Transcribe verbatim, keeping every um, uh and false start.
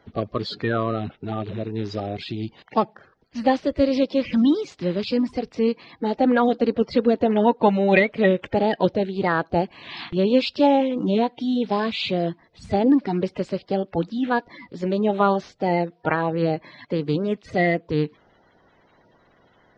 paprsky a ona nádherně září. Pak. Zdá se tedy, že těch míst ve vašem srdci máte mnoho, tedy potřebujete mnoho komůrek, které otevíráte. Je ještě nějaký váš sen, kam byste se chtěl podívat? Zmiňoval jste právě ty vinice, ty